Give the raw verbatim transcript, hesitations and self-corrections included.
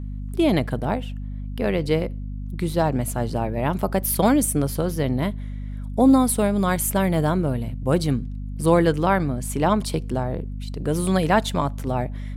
diyene kadar görece güzel mesajlar veren fakat sonrasında sözlerine ondan sonra bu narsistler neden böyle? Bacım zorladılar mı? Silah mı çektiler? İşte gazozuna ilaç mı attılar?